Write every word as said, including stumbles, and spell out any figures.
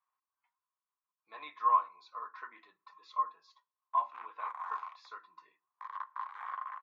Many drawings are attributed to this artist, often without perfect certainty.